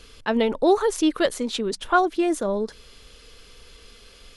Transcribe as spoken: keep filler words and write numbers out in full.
I've known all her secrets since she was twelve years old.